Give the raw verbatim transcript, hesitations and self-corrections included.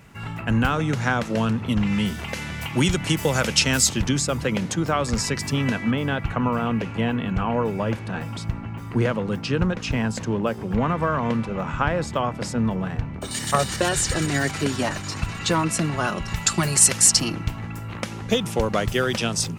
And now you have one in me. We the people have a chance to do something in two thousand sixteen that may not come around again in our lifetimes. We have a legitimate chance to elect one of our own to the highest office in the land. Our best America yet. Johnson Weld, twenty sixteen. Paid for by Gary Johnson.